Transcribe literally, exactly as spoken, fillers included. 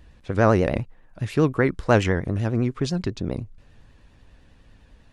Chevalier, I feel great pleasure in having you presented to me.